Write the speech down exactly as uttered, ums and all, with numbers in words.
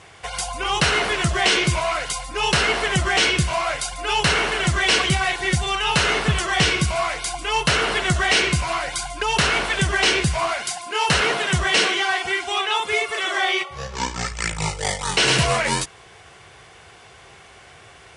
No beef in the rave, no beef in the rave, no beef in the rave, my young people, no beef in the rave, no beef in the rave, no beef in the rave, no beef in the rave, my young people, no beef in the rave.